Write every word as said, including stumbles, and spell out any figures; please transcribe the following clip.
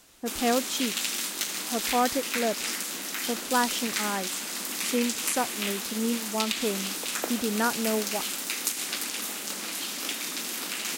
Her pale cheeks, her parted lips, her flashing eyes seemed suddenly to mean one thing, he did not know what.